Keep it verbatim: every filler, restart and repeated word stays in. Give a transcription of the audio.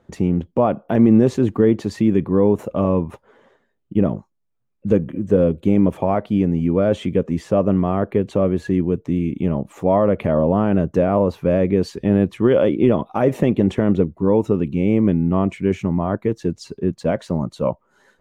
teams. But I mean, this is great to see the growth of, you know, the the game of hockey in the U S. You got these southern markets, obviously, with the, you know, Florida, Carolina, Dallas, Vegas, and it's really, you know, I think in terms of growth of the game and non-traditional markets, it's it's excellent. So